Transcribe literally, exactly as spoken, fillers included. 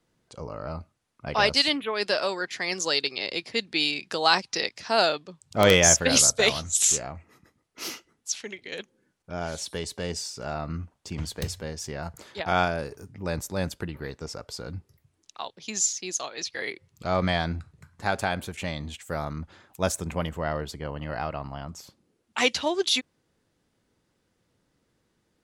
Allura. I, oh, I did enjoy the oh, we're translating it. It could be Galactic Hub. Oh yeah, I forgot about Space. that one. Yeah, it's pretty good. Uh, space Base, um, Team Space Base. Yeah, yeah. Uh, Lance, Lance, pretty great this episode. Oh, he's he's always great. Oh man, how times have changed from less than twenty-four hours ago when you were out on Lance. I told you.